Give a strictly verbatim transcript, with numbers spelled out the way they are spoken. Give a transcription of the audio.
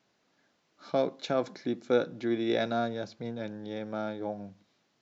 Hugh Charles Clifford Juliana Yasin and Emma Yong